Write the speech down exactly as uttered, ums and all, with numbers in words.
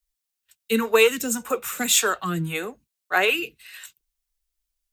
in a way that doesn't put pressure on you, right?